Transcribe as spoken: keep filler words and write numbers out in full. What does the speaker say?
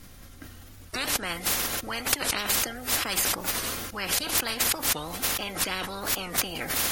Goodman went to Aston High School, where he played football and dabbled in theater.